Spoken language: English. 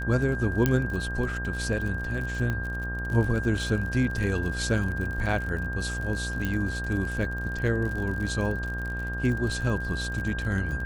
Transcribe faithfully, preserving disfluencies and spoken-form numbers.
Whether the woman was pushed of set intention, or whether some detail of sound and pattern was falsely used to effect the terrible result, he was helpless to determine.